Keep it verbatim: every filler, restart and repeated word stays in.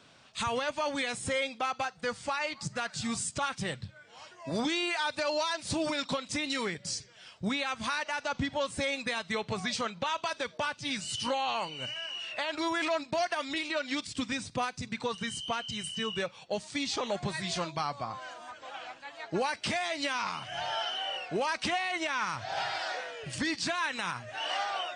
However, we are saying, Baba, the fight that you started, we are the ones who will continue it. We have had other people saying they are the opposition. Baba, the party is strong. And we will onboard a million youths to this party because this party is still the official opposition, Baba. Wakenya! Wakenya! Vijana!